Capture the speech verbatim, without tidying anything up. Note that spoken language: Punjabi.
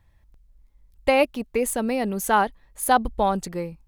ਤੈਅ ਕੀਤੇ ਸਮੇਂ ਅਨੁਸਾਰ ਸਭ ਪਹੁੰਚ ਗਏ.